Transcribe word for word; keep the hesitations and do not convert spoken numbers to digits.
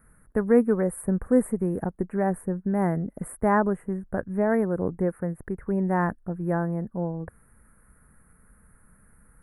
The rigorous simplicity of the dress of men establishes but very little difference between that of young and old.